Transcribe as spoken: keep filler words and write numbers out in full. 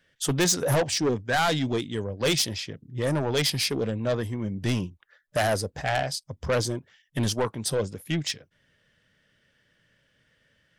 So this helps you evaluate your relationship. You're in a relationship with another human being that has a past, a present, and is working towards the future.